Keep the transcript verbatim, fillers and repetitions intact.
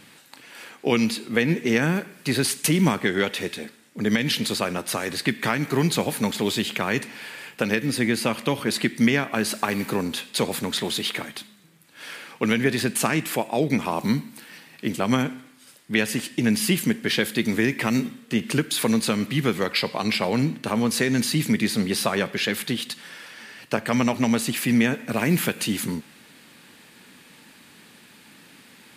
Und wenn er dieses Thema gehört hätte und die Menschen zu seiner Zeit, es gibt keinen Grund zur Hoffnungslosigkeit, dann hätten sie gesagt, doch, es gibt mehr als einen Grund zur Hoffnungslosigkeit. Und wenn wir diese Zeit vor Augen haben, in Klammer, wer sich intensiv mit beschäftigen will, kann die Clips von unserem Bibelworkshop anschauen. Da haben wir uns sehr intensiv mit diesem Jesaja beschäftigt. Da kann man auch noch mal sich viel mehr rein vertiefen.